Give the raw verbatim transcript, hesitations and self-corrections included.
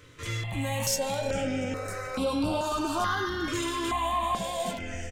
내 사랑이 영원한 그